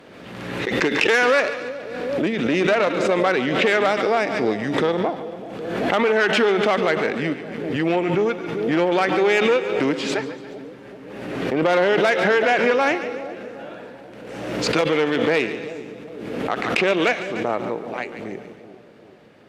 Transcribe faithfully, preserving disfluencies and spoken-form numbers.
It could care less. Leave, leave that up to somebody. You care about the lights, well, you cut them off. How many heard children talk like that? You you want to do it? You don't like the way it looks? Do it yourself. Anybody heard like heard that in your life? Stubborn and rebellious. I could care less about no light bill.